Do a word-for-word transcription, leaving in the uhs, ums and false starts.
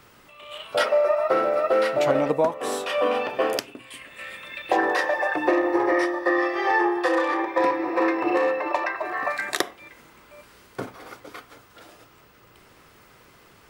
Try another box.